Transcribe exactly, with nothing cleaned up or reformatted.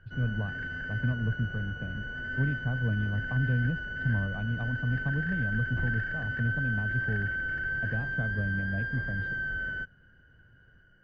Good luck. Like, you're not looking for anything. When you're traveling, you're like, I'm doing this tomorrow. I need, I want someone to come with me. I'm looking for all this stuff. And there's something magical about traveling and making friendships.